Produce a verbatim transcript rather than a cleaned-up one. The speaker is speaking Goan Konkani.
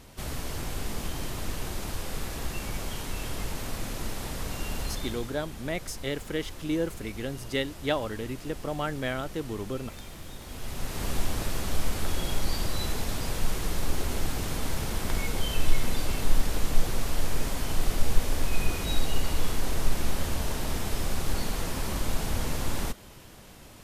Kilogram max एअरफ्रेश clear fragrance gel ह्या ऑर्डरींतलें प्रमाण मेळ्ळां तें बरोबर ना.